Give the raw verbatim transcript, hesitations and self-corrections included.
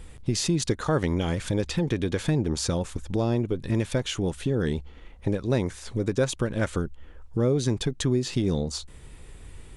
He seized a carving knife and attempted to defend himself with blind but ineffectual fury, and at length, with a desperate effort, rose and took to his heels.